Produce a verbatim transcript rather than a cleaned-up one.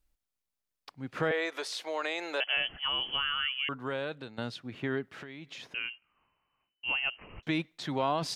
We pray this morning that word read, and as we hear it preached, speak to us